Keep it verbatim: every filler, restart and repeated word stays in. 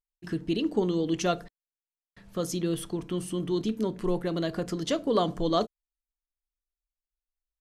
kırk bir'in konuğu olacak. Fazil Özkurt'un sunduğu Dipnot programına katılacak olan Polat,